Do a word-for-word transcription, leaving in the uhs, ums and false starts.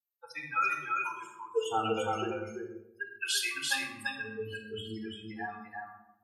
I think I think I would the same thing. The same thing.